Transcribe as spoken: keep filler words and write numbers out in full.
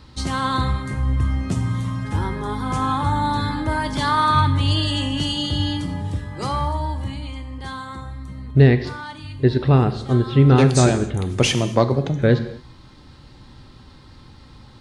Next is a class on the Srimad Bhagavatam. First,